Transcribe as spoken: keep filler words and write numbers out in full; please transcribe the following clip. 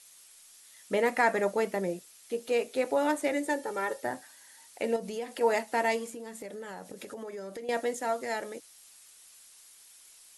Ven acá, pero cuéntame, ¿qué, qué, qué puedo hacer en Santa Marta en los días que voy a estar ahí sin hacer nada? Porque como yo no tenía pensado quedarme,